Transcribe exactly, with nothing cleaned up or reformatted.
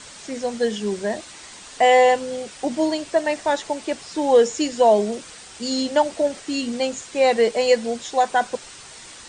precisam de ajuda. Um, o bullying também faz com que a pessoa se isole e não confie nem sequer em adultos, lá está,